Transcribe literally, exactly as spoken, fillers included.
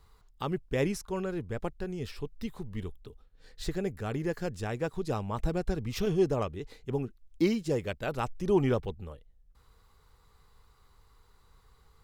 আমি প্যারি'স কর্নারের ব্যাপারটা নিয়ে সত্যিই খুব বিরক্ত। সেখানে গাড়ি রাখার জায়গা খোঁজা মাথাব্যথার বিষয় হয়ে দাঁড়াবে এবং এই জায়গাটা রাত্তিরেও নিরাপদ নয়।